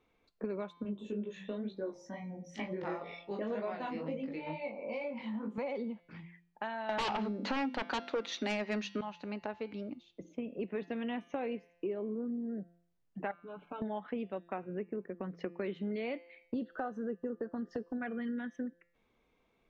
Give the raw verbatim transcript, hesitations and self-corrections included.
Porque eu gosto muito dos, dos filmes dele, sem, sem dúvida. Tá, o Ele agora trabalho está um dele é bocadinho incrível. é, é velho. Ah, Ahm, então, toca a todos, né? Vemos que nós também está velhinhas. sim, e depois também não é só isso. Ele hum, está com uma fama horrível por causa daquilo que aconteceu com a ex-mulher e por causa daquilo que aconteceu com o Marilyn Manson,